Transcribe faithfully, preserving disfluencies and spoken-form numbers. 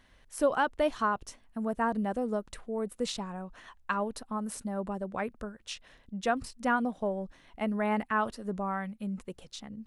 So up they hopped, and without another look towards the shadow, out on the snow by the white birch, jumped down the hole, and ran out of the barn into the kitchen.